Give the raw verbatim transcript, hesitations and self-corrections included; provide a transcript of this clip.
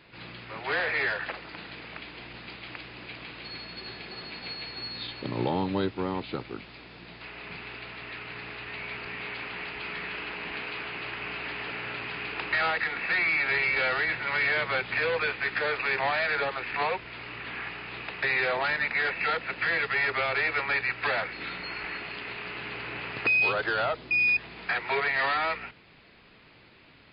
But we're here. It's been a long way for Al Shepard. I can see the uh, reason we have a tilt is because we landed on the slope. The uh, landing gear struts appear to be about evenly depressed. Roger out. And moving around.